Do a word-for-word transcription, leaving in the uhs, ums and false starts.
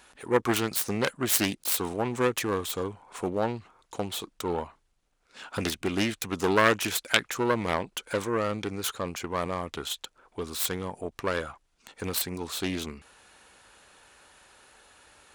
It represents the net receipts of one virtuoso for one concert tour, and is believed to be the largest actual amount ever earned in this country by an artist, whether singer or player, in a single season.